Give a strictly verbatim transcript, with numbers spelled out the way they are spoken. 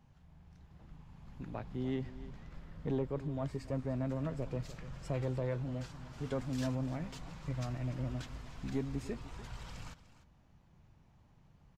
বাকী বেলেগত সোমোৱাৰ চিষ্টেমটো এনেধৰণৰ যাতে চাইকেল টাইকেলসমূহ ভিতৰত সোমোৱাব নোৱাৰে সেইকাৰণে এনেধৰণৰ গেট দিছে